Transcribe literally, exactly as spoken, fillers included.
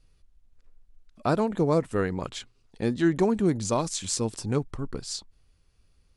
I don't go out very much, and you're going to exhaust yourself to no purpose.